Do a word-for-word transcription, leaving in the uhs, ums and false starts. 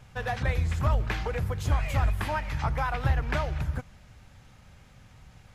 That lays low, but if a chump try to front, I gotta let him know.